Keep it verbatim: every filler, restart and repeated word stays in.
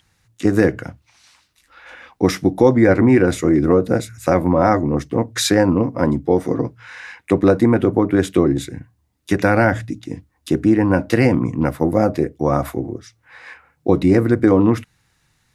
Και δέκα. Ώσπου κόμπει αρμύρας ο ιδρώτας, θαύμα άγνωστο, ξένο, ανυπόφορο, το πλατή μέτωπό του εστόλισε και ταράχτηκε και πήρε να τρέμει, να φοβάται ο άφοβος, ότι έβλεπε ο νους